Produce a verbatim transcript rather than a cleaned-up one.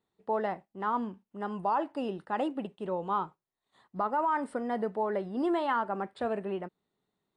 போல நாம் நம் வாழ்க்கையில் கடைபிடிக்கிறோமா? பகவான் சொன்னது போல இனிமையாக மற்றவர்களிடம்